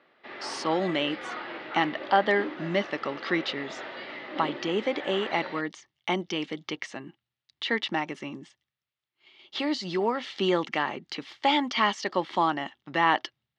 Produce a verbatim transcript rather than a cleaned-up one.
Soulmates, and Other Mythical Creatures by David A. Edwards and David Dixon, Church Magazines. Here's your field guide to fantastical fauna that,